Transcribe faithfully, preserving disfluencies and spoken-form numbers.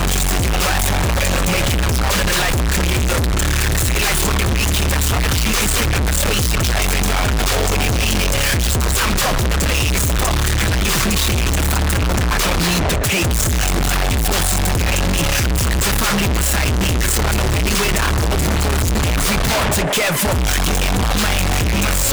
Just to the last time I'm gonna make it. I'm proud of the life I'm creating. See life when you're making. That's why I'm cheating. Sick of the space you're driving down the hole when you're leaning. Just cause I'm top of the plane. It's fuck. And I appreciate the fact that I don't need the pace. Relying forces to guide me. Friends and family beside me. So I know anywhere that I go, we go through every part together. You're in my mind, in my soul.